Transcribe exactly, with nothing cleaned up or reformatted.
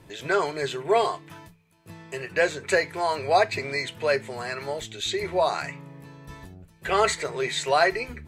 is known as a rump, and it doesn't take long watching these playful animals to see why. Constantly sliding,